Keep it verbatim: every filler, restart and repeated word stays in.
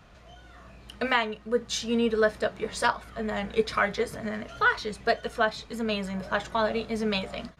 a magnet which you need to lift up yourself, and then it charges and then it flashes. But the flash is amazing. The flash quality is amazing.